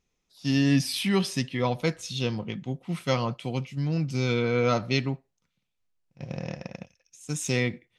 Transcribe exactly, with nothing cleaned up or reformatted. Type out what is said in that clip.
qui est sûr, c'est que en fait, j'aimerais beaucoup faire un tour du monde euh, à vélo. Euh, ça, c'est